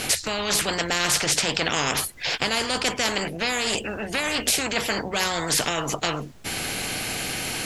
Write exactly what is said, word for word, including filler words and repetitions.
exposed when the mask is taken off. And I look at them in very, very two different realms of, of